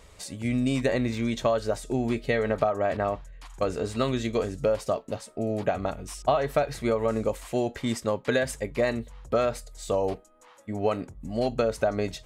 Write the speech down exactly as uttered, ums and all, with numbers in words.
So you need the energy recharge. That's all we're caring about right now, because as long as you got his burst up, that's all that matters. Artifacts, we are running a four piece Noblesse again, burst, so you want more burst damage,